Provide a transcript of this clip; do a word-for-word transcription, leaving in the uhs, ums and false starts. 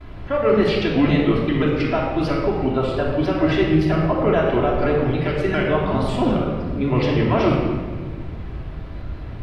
Problem jest szczególnie duży w przypadku zakupu dostępu za pośrednictwem operatora telekomunikacyjnego konsument, mimo że nie może